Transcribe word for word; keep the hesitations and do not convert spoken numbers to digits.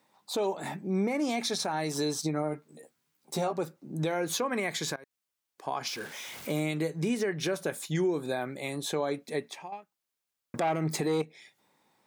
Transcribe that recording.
So many exercises, you know, to help with, there are so many exercises posture, and these are just a few of them. And so I, I talked about them today.